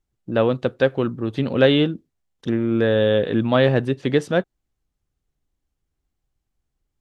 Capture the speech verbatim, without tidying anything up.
لو انت بتاكل بروتين قليل، ال- المية هتزيد في جسمك.